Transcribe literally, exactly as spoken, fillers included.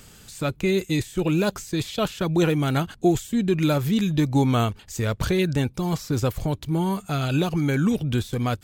Sake est sur l'axe Chacha-Bweremana au sud de la ville de Goma. C'est après d'intenses affrontements à l'arme lourde ce matin